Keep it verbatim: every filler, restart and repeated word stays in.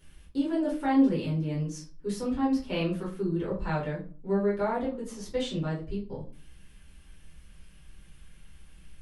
Even the friendly Indians, who sometimes came for food or powder, were regarded with suspicion by the people.